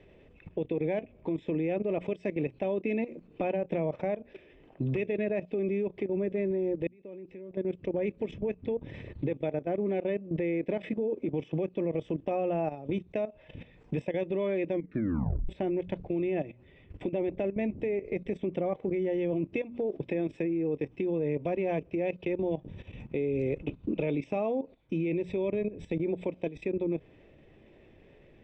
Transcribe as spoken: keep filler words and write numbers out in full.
otorgar, consolidando la fuerza que el Estado tiene para trabajar, detener a estos individuos que cometen eh, delitos al interior de nuestro país, por supuesto, desbaratar una red de tráfico y, por supuesto, los resultados a la vista de sacar droga que tan usan nuestras comunidades. Fundamentalmente, este es un trabajo que ya lleva un tiempo. Ustedes han sido testigos de varias actividades que hemos eh, realizado y en ese orden seguimos fortaleciendo nuestra